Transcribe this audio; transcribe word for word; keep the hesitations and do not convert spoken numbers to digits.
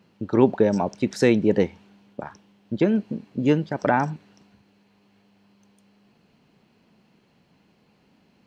group game object xây như thế và chứng dương chập đám